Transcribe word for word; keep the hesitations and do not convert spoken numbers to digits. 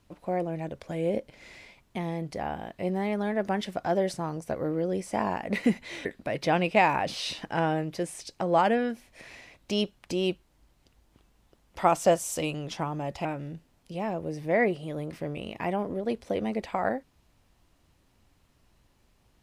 of course I learned how to play it. And uh, and then I learned a bunch of other songs that were really sad by Johnny Cash. Um, just a lot of deep, deep processing trauma. Um, yeah, it was very healing for me. I don't really play my guitar.